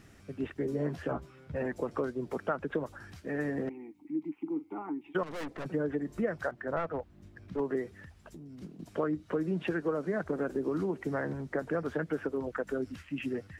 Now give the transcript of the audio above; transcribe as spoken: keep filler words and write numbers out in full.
e di esperienza è qualcosa di importante. Insomma, eh, le difficoltà ci sono. Poi in campionato Serie B è un campionato dove mh, puoi, puoi vincere con la prima e poi perdere con l'ultima. È un campionato sempre stato un campionato difficile